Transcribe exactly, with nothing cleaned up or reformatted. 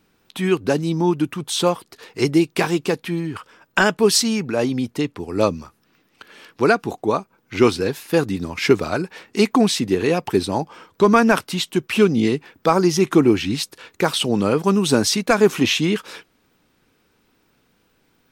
d'animaux de toutes sortes et des caricatures, impossibles à imiter pour l'homme. Voilà pourquoi Joseph Ferdinand Cheval est considéré à présent comme un artiste pionnier par les écologistes, car son œuvre nous incite à réfléchir